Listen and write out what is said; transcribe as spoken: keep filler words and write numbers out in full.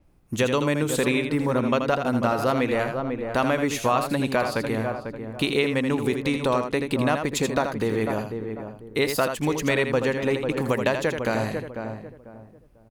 ਜਦੋਂ ਮੈਨੂੰ ਸਰੀਰ ਦੀ ਮੁਰੰਮਤ ਦਾ ਅੰਦਾਜ਼ਾ ਮਿਲਿਆ ਤਾਂ ਮੈਂ ਵਿਸ਼ਵਾਸ ਨਹੀਂ ਕਰ ਸਕਿਆ ਕਿ ਇਹ ਮੈਨੂੰ ਵਿੱਤੀ ਤੌਰ 'ਤੇ ਕਿੰਨਾ ਪਿੱਛੇ ਧੱਕ ਦੇਵੇਗਾ। ਇਹ ਸੱਚਮੁੱਚ ਮੇਰੇ ਬਜਟ ਲਈ ਇੱਕ ਵੱਡਾ ਝਟਕਾ ਹੈ।